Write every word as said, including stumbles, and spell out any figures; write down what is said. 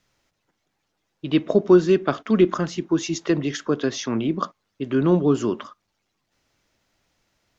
Il est proposé par tous les principaux systèmes d'exploitation libres et de nombreux autres.